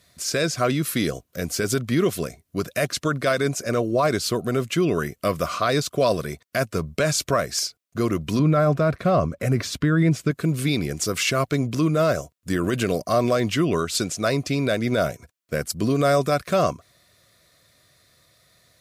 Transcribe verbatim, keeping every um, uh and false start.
says how you feel and says it beautifully with expert guidance and a wide assortment of jewelry of the highest quality at the best price. Go to Blue Nile dot com and experience the convenience of shopping Blue Nile, the original online jeweler since nineteen ninety-nine. That's Blue Nile dot com.